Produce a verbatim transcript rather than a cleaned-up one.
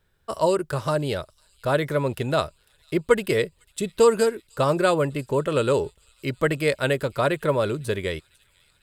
ఔర్ కహానియా కార్యక్రమం కింద ఇప్పటికే చిత్తోర్ఘర్, కాంగ్రా వంటి కోటలలో ఇప్పటికే అనేక కార్యక్రమాలు జరిగాయి.